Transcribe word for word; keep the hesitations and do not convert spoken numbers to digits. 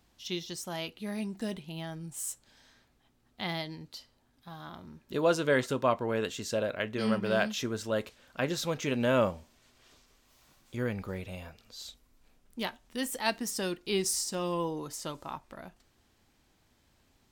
she's just like, you're in good hands. And um, it was a very soap opera way that she said it. I do remember mm-hmm. that. She was like, I just want you to know you're in great hands. Yeah, this episode is so soap opera.